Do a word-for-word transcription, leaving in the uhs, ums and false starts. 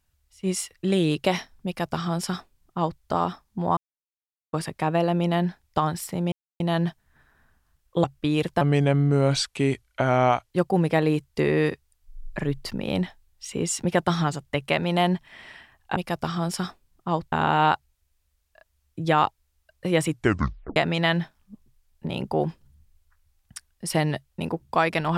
siis liike, mikä tahansa auttaa mua. Se käveleminen, tanssiminen, piirtäminen myöskin. Ää... Joku, mikä liittyy rytmiin, siis mikä tahansa tekeminen, mikä tahansa auttaa. Ja, ja sitten tekeminen niin kuin sen niin kuin kaiken ohella.